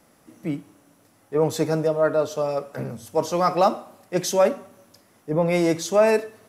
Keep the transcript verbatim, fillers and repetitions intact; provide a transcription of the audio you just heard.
P এবং সেখান দিয়ে আমরা একটা স্পর্শক আঁকলাম এক্স ওয়াই এবং এই এক্স ওয়াইয়ের